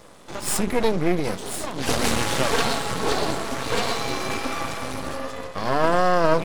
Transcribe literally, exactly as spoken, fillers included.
secret ingredients. Ah,